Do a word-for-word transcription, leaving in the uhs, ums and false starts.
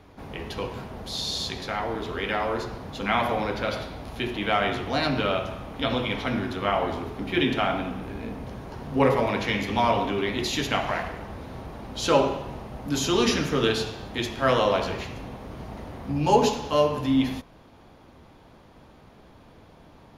it took six hours or eight hours. So now if I want to test fifty values of Lambda, you know, I'm looking at hundreds of hours of computing time. And, and what if I want to change the model and do it? It's just not practical. So the solution for this is parallelization. Most of the